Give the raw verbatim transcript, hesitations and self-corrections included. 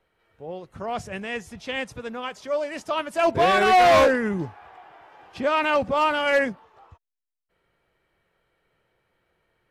Ball across, and there's the chance for the Knights. Surely this time it's Albano! Gian Albano!